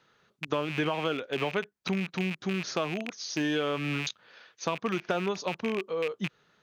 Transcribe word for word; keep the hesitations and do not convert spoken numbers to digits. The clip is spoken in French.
Dans des Marvel. Et ben en fait, Tung Tung Tung Sahur, c'est euh, c'est un peu le Thanos, un peu euh,